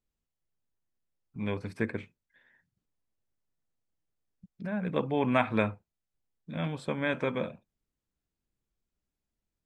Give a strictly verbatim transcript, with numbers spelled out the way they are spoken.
لو تفتكر. يعني دبور، نحلة. يعني مسمياتها بقى.